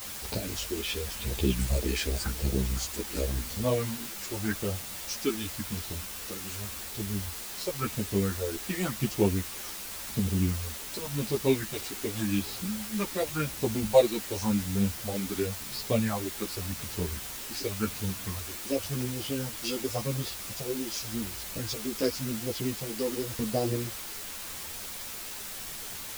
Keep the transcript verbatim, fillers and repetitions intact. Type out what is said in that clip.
Tańczył się jakieś dwa miesiące temu zostawiałem. Znałem człowieka czterdzieści pięć lat, także to był serdeczny kolega i wielki człowiek w tym regionie. Trudno cokolwiek jeszcze powiedzieć. Naprawdę to był bardzo porządny, mądry, wspaniały, pracowity człowiek. I serdeczny kolega. Zawsze mówię, że żeby zachodzić, to trzeba mieć się zmienić. Także był takim naszym dobrym, poddanym.